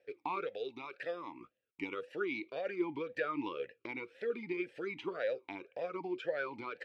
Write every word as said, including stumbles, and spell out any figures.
audible dot com. Get a free audiobook download and a thirty-day free trial at audible trial dot